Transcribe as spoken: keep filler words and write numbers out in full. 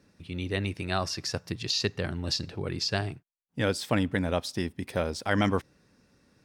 you need anything else except to just sit there and listen to what he's saying. You know, it's funny you bring that up, Steve, because I remember